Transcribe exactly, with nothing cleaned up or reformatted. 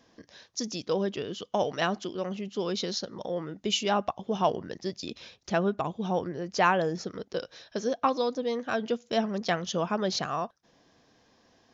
自己都会觉得说，哦，我们要主动去做一些什么，我们必须要保护好我们自己，才会保护好我们的家人什么的。可是澳洲这边他们就非常讲求，他们想要